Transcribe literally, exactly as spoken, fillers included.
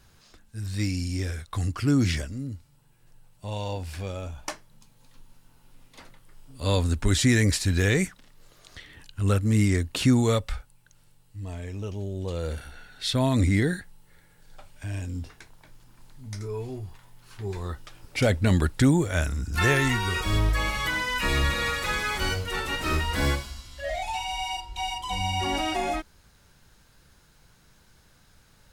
the uh, conclusion of uh, of the proceedings today. Let me uh, cue up my little uh, song here and go for track number two, and there you go.